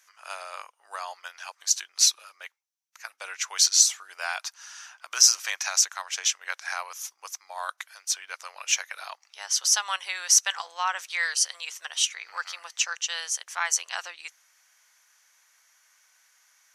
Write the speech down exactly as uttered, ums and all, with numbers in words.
uh, realm and helping students uh, make kind of better choices through that. Uh, but this is a fantastic conversation we got to have with, with Mark, and so you definitely want to check it out. Yes, with someone who has spent a lot of years in youth ministry, working mm-hmm. with churches, advising other youth